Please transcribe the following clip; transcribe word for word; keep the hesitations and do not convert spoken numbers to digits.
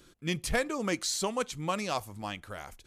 Nintendo makes so much money off of Minecraft.